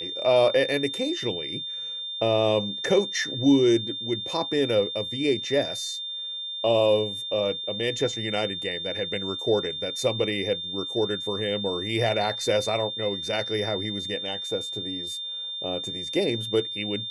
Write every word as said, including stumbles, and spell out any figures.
Uh, a- and occasionally, um, Coach would would pop in a, a V H S of a, a Manchester United game that had been recorded, that somebody had recorded for him, or he had access. I don't know exactly how he was getting access to these uh, to these games, but he would